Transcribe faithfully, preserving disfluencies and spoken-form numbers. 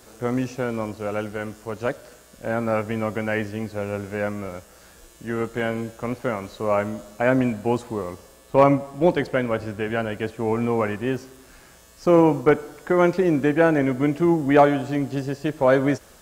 permission on the L L V M project, and I've been organizing the L L V M uh, European conference, so I'm, I am in both worlds. So I won't explain what is Debian, I guess you all know what it is. So, but currently in Debian and Ubuntu, we are using G C C for everything.